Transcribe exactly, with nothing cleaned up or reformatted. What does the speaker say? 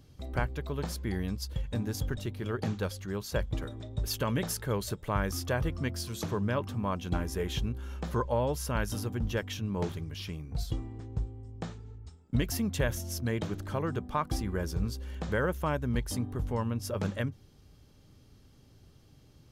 practical experience in this particular industrial sector. Stamixco supplies static mixers for melt homogenization for all sizes of injection molding machines. Mixing tests made with colored epoxy resins verify the mixing performance of an empty